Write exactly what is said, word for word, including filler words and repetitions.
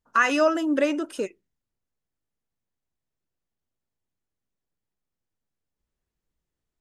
Aí eu lembrei do quê?